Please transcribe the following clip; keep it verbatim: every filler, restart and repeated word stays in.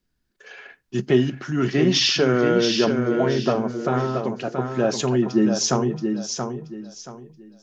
Des pays plus riches, euh, il y a moins d'enfants, donc la population est vieillissante.